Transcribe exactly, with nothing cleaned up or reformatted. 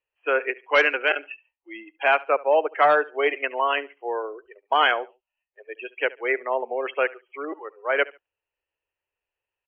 So it's quite an event. We passed up all the cars waiting in line for you know, miles, and they just kept waving all the motorcycles through and right up